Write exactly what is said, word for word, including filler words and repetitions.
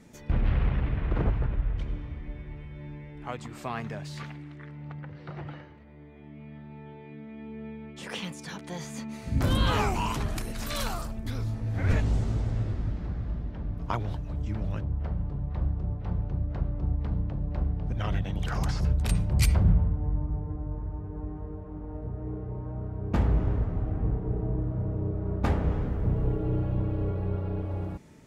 How'd you find us? You can't stop this. I want what you want, but not at any cost.